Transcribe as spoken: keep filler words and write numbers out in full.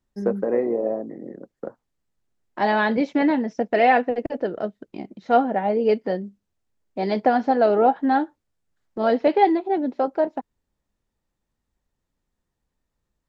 مم. سفرية يعني نفسها. انا ما عنديش مانع ان السفرية على فكرة تبقى في- يعني شهر عادي جدا. يعني انت مثلا لو روحنا، ما هو الفكرة ان احنا بنفكر في